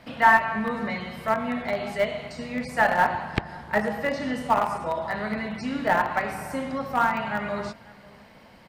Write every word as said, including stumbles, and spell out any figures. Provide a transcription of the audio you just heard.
that movement from your exit to your setup as efficient as possible, and we're going to do that by simplifying our motion.